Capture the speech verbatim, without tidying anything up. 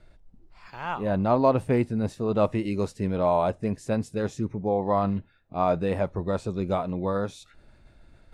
How? Yeah, not a lot of faith in this Philadelphia Eagles team at all. I think since their Super Bowl run, uh, they have progressively gotten worse.